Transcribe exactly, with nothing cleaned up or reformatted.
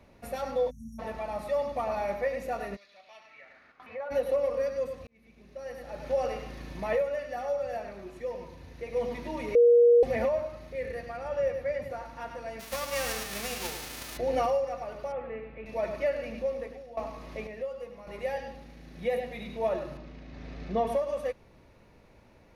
realizando la preparación para la defensa de nuestra patria. Y grandes son los retos y dificultades actuales, mayor es la obra de la revolución, que constituye su mejor e irreparable defensa ante la infamia del enemigo. Una obra palpable en cualquier rincón de Cuba, en el orden material y espiritual. Nosotros